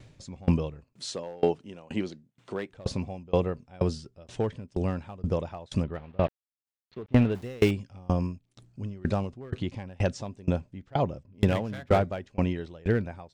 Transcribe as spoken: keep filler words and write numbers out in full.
custom home builder. So, you know, he was a great custom home builder. I was uh, fortunate to learn how to build a house from the ground up. So at the end of the day, um, when you were done with work, you kind of had something to be proud of, you know, exactly. And you drive by twenty years later and the house